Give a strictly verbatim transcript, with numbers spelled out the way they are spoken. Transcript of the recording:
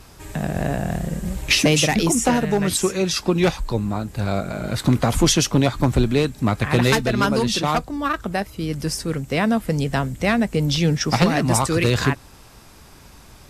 السيد رئيس. شكون تهربوا من السؤال شكون يحكم معناتها؟ اسكم تعرفوش شكون يحكم في البلاد معناتها؟ كان خاطر منظومة الحكم معقدة في الدستور نتاعنا وفي النظام نتاعنا. كان نجيو نشوفوها دستوريا